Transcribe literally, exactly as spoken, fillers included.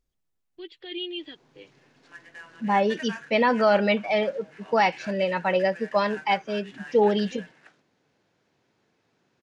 कुछ कर ही नहीं सकते। भाई इस पे ना गवर्नमेंट को एक्शन लेना पड़ेगा कि कौन ऐसे चोरी